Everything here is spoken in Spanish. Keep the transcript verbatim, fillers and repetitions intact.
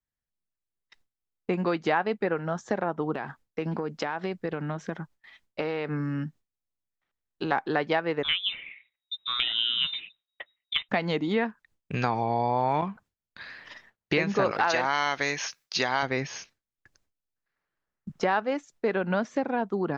Tengo llave, pero no cerradura. Tengo llave, pero no cerradura. la, la llave de cañería. No, Tengo, piénsalo. a ver, Llaves, llaves. llaves, pero no cerradura.